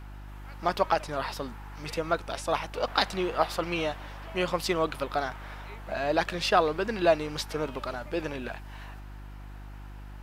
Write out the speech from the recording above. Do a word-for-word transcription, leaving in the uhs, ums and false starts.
ما توقعت اني راح احصل مئتين مقطع الصراحه، توقعت اني احصل مية مية وخمسين واوقف القناه، آه لكن ان شاء الله باذن الله اني مستمر بالقناه باذن الله.